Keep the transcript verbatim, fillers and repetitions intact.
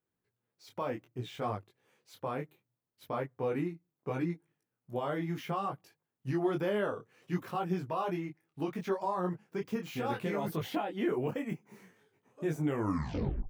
Spike is shocked. Spike? Spike, buddy? Buddy? Why are you shocked? You were there. You caught his body. Look at your arm. The kid shot you. Yeah, the kid you. also shot you. Wait. His nose.